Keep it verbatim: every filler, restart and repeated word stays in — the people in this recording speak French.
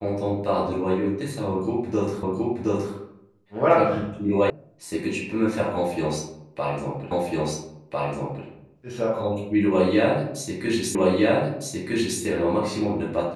entend par de loyauté, ça regroupe d'autres groupes d'autres. Voilà, Quand je dis loyauté, c'est que tu peux me faire confiance, par exemple. Confiance, par exemple. c'est ça. Quand je suis loyal, c'est que j'essaie loyal, c'est que j'essaierai au maximum de ne pas